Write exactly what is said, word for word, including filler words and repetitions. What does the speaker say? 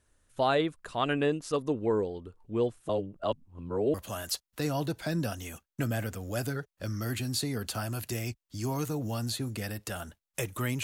Five continents of the world will follow up more plants. They all depend on you. No matter the weather, emergency, or time of day, you're the ones who get it done. At Grainger,